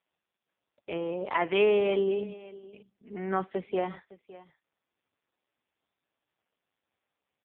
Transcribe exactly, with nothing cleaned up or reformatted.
eh, Adele, no sé si... A,